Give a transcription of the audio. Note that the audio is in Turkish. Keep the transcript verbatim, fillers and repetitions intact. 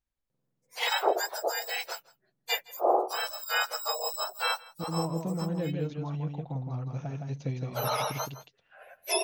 Ama adam hala biraz manyak o konularda. Her detayıyla araştırıp